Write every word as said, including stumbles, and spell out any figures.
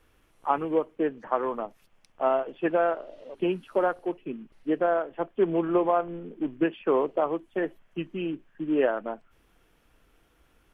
আনুগত্যের ধারণা, সেটা চেঞ্জ করা কঠিন। যেটা সবচেয়ে মূল্যবান উদ্দেশ্য তা হচ্ছে স্থিতি ফিরিয়ে আনা।